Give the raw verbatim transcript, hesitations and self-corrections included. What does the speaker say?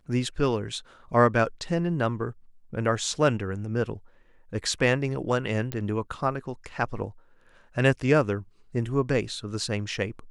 These pillars are about ten in number and are slender in the middle, expanding at one end into a conical capital, and at the other into a base of the same shape.